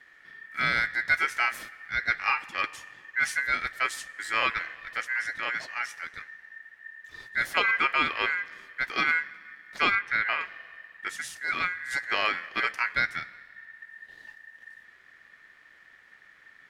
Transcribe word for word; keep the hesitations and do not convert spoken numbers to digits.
Äh, das ist das. Geachtet. Müssen wir etwas sagen, etwas musikalisch ausdrücken. Wir fangen dabei an mit einem kleinen Thema. Das ist wie ein Signal oder Tablette.